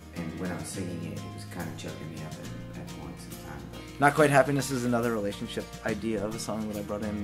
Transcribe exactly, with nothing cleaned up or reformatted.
and when I was singing it, it was kind of choking me up at, at points in time. But Not Quite Happiness is another relationship idea of a song that I brought in